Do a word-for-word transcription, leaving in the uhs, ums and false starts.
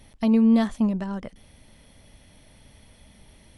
I knew nothing about it.